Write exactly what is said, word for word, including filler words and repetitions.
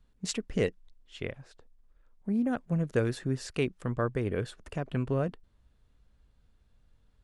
"Mister Pitt," she asked, "were you not one of those who escaped from Barbados with Captain Blood?"